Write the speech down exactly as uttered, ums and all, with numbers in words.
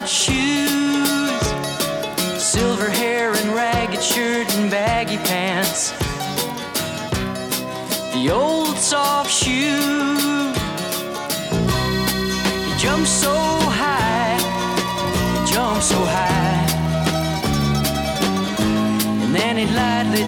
shoes, silver hair and ragged shirt and baggy pants. The old soft shoe, he jumped so high, he jumped so high, and then he lightly